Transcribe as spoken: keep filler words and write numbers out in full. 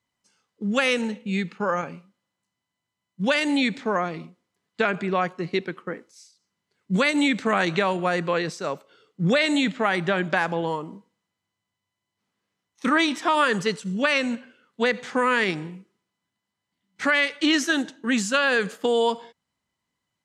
when you pray. When you pray, don't be like the hypocrites. When you pray, go away by yourself. When you pray, don't babble on. Three times it's when we're praying. Prayer isn't reserved for